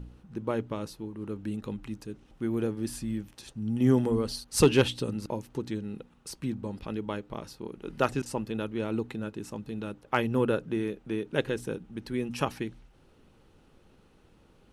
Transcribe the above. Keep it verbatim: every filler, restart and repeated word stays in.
the bypass road would have been completed, we would have received numerous suggestions of putting speed bump on the bypass road. That is something that we are looking at. Is something that I know that they, they like I said, between traffic,